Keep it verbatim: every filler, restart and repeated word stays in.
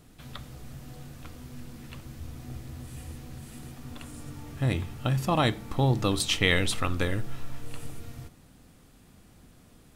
Hey, I thought I pulled those chairs from there.